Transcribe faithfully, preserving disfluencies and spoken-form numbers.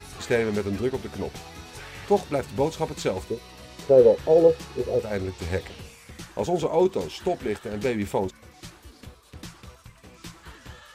besteden met een druk op de knop. Toch blijft de boodschap hetzelfde. Vrijwel alles is uiteindelijk te hacken. Als onze auto's, stoplichten en babyfoons